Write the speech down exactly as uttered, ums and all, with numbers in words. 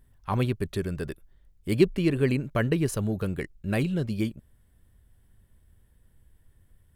அமையப் பெற்றிருந்தது. எகிப்தியர்களின் பண்டைய சமூகங்கள் நைல் நதியை